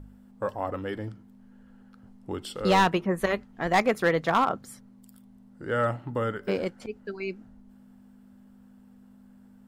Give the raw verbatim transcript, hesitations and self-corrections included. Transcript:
or automating. Which uh, yeah, because that uh, that gets rid of jobs. Yeah, but it, it takes away.